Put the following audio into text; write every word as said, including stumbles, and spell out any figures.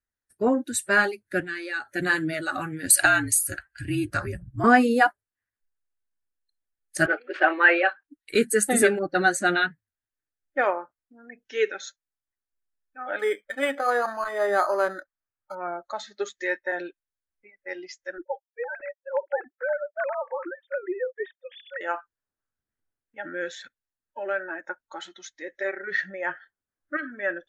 koulutuspäällikkönä ja tänään meillä on myös äänessä Riita ja Maija. Sanotko sä, Maija, itsestäsi muutaman sanan? Joo, no niin, kiitos. Joo, eli Riita ja Maija ja olen äh, kasvatustieteellisten oppiaineiden opettajana täällä Avoimessa yliopistossa ja, ja myös olen näitä kasvatustieteen ryhmiä, ryhmiä nyt